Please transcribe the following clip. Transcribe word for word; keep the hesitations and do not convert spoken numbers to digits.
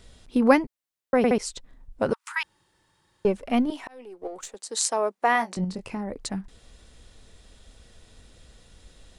He went to the priest, but the priest did not give any holy water to so abandoned a character.